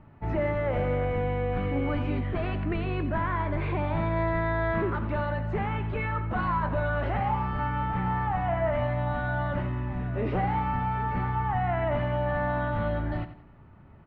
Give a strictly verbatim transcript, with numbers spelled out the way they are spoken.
Would you take me by the hand? I'm gonna take you by the hand. hand.